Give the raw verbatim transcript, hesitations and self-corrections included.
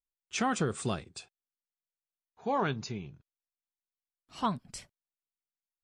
charter flight, quarantine, haunt.